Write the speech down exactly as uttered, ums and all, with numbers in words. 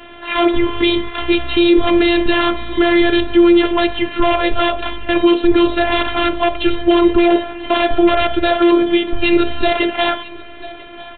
Now you beat the team, a man down. Marietta doing it like you draw it up. And Wilson goes to halftime up just one goal. five four after that early lead in the second half.